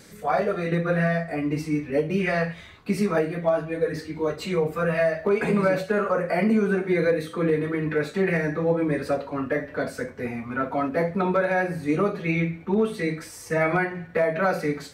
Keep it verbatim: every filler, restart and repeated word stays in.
File available है, NDC ready है। किसी भाई के पास भी अगर इसकी कोई अच्छी ऑफर है, कोई इन्वेस्टर और एंड यूजर भी अगर इसको लेने में इंटरेस्टेड हैं तो वो भी मेरे साथ कांटेक्ट कर सकते हैं। मेरा कांटेक्ट नंबर है zero three to six seven tetra six